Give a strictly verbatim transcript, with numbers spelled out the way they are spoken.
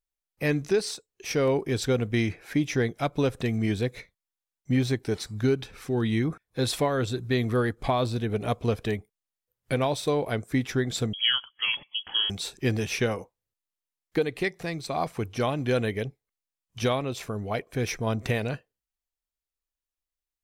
And this show is going to be featuring uplifting music, music that's good for you, as far as it being very positive and uplifting. And also, I'm featuring some in this show. Going to kick things off with John Dunnigan. John is from Whitefish, Montana.